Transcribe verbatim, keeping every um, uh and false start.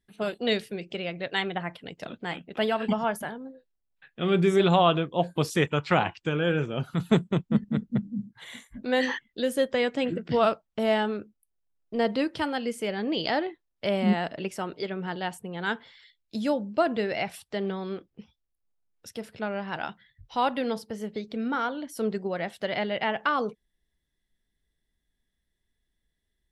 för, nu för mycket regler. Nej, men det här kan jag inte göra. Nej, utan jag vill bara ha det så här. Men... Ja, men du vill ha det opposite attract, eller är det så? Men Lucita, jag tänkte på eh, när du kanaliserar ner eh, mm. liksom i de här läsningarna, jobbar du efter någon, ska jag förklara det här då? Har du någon specifik mall som du går efter, eller är allt